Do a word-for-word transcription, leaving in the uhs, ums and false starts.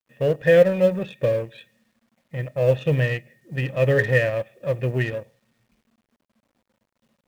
full pattern of the spokes and also make the other half of the wheel.